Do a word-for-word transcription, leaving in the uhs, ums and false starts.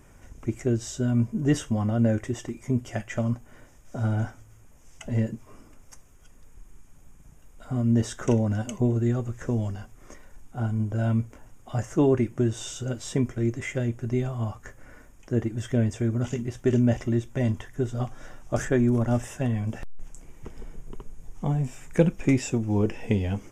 because um, this one I noticed it can catch on uh, it, on this corner or the other corner, and um, I thought it was uh, simply the shape of the arc that it was going through, but I think this bit of metal is bent, because I'll, I'll show you what I've found. I've got a piece of wood here